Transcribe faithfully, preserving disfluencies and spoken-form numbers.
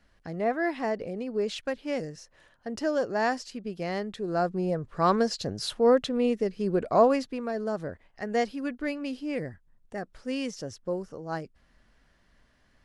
I never had any wish but his, until at last he began to love me and promised and swore to me that he would always be my lover and that he would bring me here. That pleased us both alike.